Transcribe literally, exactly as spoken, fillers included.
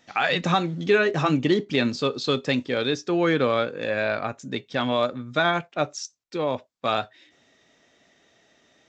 Ja, handgri- handgripligen så, så tänker jag, det står ju då eh, att det kan vara värt att skapa